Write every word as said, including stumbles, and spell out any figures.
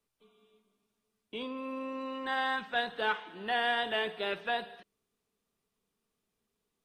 إنا فتحنا لك فتحا